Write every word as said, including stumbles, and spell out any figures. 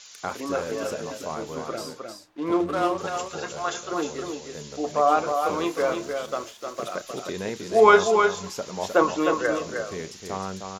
After the setting off fireworks. No bravo, mais famílias. O par estão em inverno. Respectful to your neighbours. Hoje, hoje, estamos no inverno.